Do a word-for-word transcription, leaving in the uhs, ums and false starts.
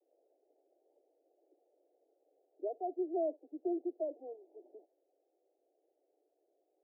Я так и знаю, что ты только так можешь.